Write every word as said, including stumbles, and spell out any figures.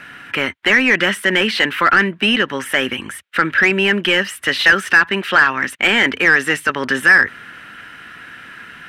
They're your destination for unbeatable savings, from premium gifts to show-stopping flowers and irresistible dessert.